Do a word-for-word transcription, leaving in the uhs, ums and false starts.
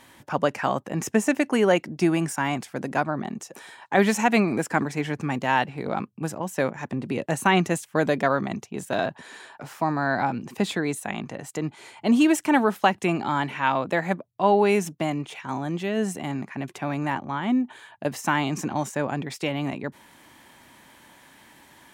public health and specifically like doing science for the government. I was just having this conversation with my dad, who um, was also happened to be a scientist for the government. He's a, a former um, fisheries scientist. And, and he was kind of reflecting on how there have always been challenges in kind of towing that line of science and also understanding that you're